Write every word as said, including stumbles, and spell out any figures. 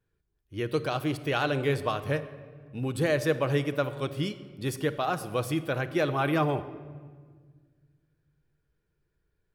یہ تو کافی اشتعال انگیز بات ہے۔ مجھے ایسے بڑھئی کی توقع تھی جس کے پاس وسیع طرح کی الماریاں ہوں۔